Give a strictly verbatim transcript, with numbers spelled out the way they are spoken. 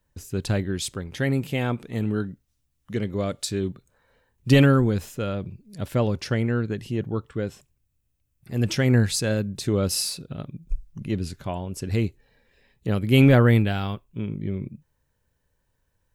It's the Tigers spring training camp, and we're going to go out to dinner with uh, a fellow trainer that he had worked with. And the trainer said to us, um, gave us a call and said, hey, you know, the game got rained out. You know,